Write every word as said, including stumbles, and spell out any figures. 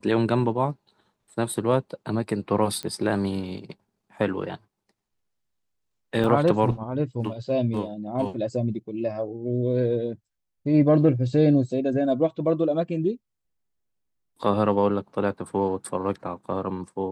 تلاقيهم جنب بعض، في نفس الوقت أماكن تراث إسلامي حلو يعني. إيه رحت عارفهم برضه؟ عارفهم اسامي، يعني عارف الاسامي دي كلها. وفي برضو الحسين والسيده زينب، رحت برضو الاماكن دي. القاهرة بقول لك، طلعت فوق واتفرجت على القاهرة من فوق.